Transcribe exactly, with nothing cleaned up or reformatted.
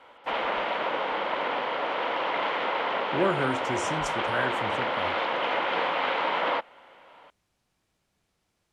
Warhurst has since retired from football.